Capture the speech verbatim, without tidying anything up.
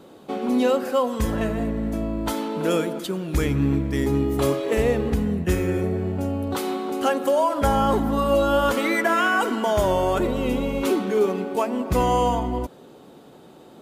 Nhớ không em, nơi chúng mình tìm phút êm đềm. Thành phố nào vừa đi đã mỏi, đường quanh co